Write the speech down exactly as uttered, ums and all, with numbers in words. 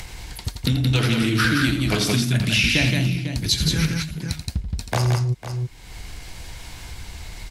Даже не решение простых обещаний.